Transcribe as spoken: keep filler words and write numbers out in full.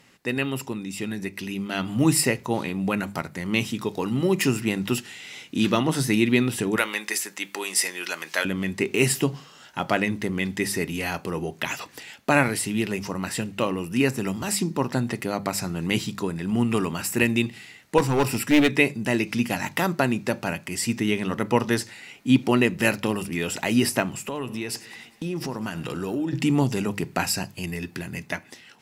Tenemos condiciones de clima muy seco en buena parte de México, con muchos vientos, y vamos a seguir viendo seguramente este tipo de incendios. Lamentablemente esto aparentemente sería provocado. Para recibir la información todos los días de lo más importante que va pasando en México, en el mundo, lo más trending, por favor suscríbete, dale click a la campanita para que sí te lleguen los reportes y ponle ver todos los videos. Ahí estamos todos los días informando lo último de lo que pasa en el planeta.